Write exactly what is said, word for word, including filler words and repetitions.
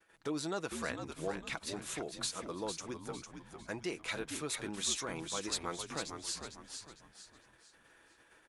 There was another friend, one Captain Fawkes, at the lodge with them, and Dick had at first been restrained by this man's presence.